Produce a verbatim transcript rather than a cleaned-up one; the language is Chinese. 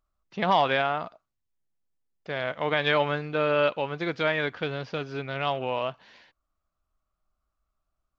挺好的呀。对，我感觉我们的我们这个专业的课程设置能让我